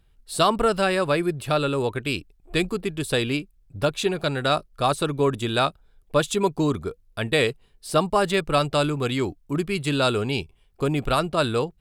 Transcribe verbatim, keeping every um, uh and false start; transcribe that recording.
సాంప్రదాయ వైవిధ్యాలలో ఒకటి తెంకుతిట్టు శైలి, దక్షిణ కన్నడ, కాసరగోడ్ జిల్లా, పశ్చిమ కూర్గ్ అంటే సంపాజే ప్రాంతాలు మరియు ఉడుపి జిల్లాలోని కొన్ని ప్రాంతాల్లో.